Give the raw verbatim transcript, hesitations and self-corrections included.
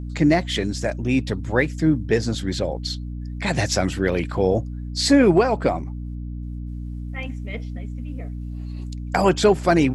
connections that lead to breakthrough business results. God, that sounds really cool. Sue, welcome. Thanks, Mitch. Nice to be here. Oh, it's so funny.